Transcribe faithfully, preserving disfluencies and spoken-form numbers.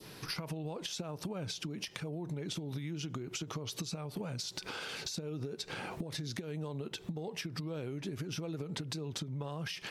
Travel Watch Southwest, which coordinates all the user groups across the Southwest, so that what is going on at Morchard Road, if it's relevant to Dilton Marsh,